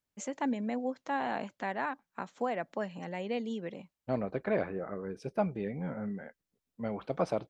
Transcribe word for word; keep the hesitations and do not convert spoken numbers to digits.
veces también me gusta estar a- afuera, pues, al aire libre. No, no te creas, yo a veces también eh, me, me gusta pasar